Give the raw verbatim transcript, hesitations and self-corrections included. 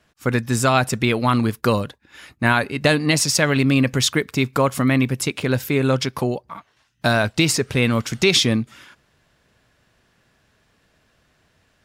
for the desire to be at one with God. Now, it don't necessarily mean a prescriptive God from any particular theological uh, discipline or tradition,